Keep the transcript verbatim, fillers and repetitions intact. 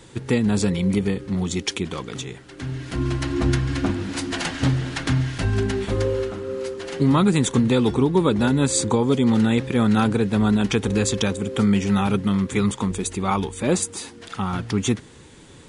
te na zanimljive muzičke događaje. U magazinskom delu krugova danas govorimo najpre o nagradama na četrdeset četvrtom Međunarodnom filmskom festivalu Fest, a čućete